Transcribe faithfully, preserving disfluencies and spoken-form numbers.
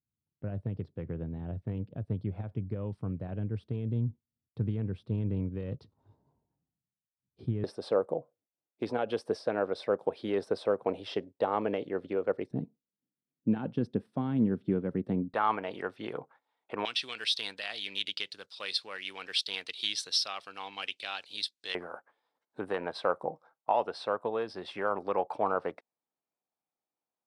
But I think it's bigger than that. I think I think you have to go from that understanding to the understanding that he is the circle. He's not just the center of a circle. He is the circle, and he should dominate your view of everything. Not just define your view of everything, dominate your view. And once you understand that, you need to get to the place where you understand that he's the sovereign almighty God, and he's bigger than the circle. All the circle is is your little corner of it.